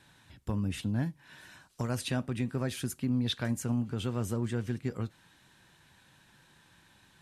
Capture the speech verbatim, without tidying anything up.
pomyślny. Oraz chciałam podziękować wszystkim mieszkańcom Gorzowa za udział w Wielkiej Orkiestrze